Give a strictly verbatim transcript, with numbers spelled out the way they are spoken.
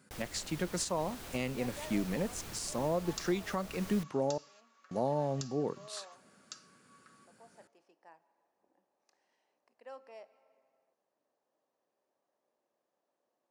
Next, he took a saw, and in a few minutes, sawed the tree trunk into broad, long boards. Creo que